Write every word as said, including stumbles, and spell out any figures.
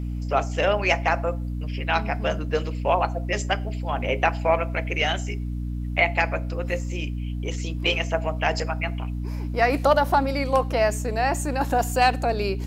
situação e acaba, no final, acabando dando forma. Essa criança está com fome, aí dá forma para a criança e aí acaba todo esse, esse empenho, essa vontade de amamentar. E aí toda a família enlouquece, né? Se não dá certo ali.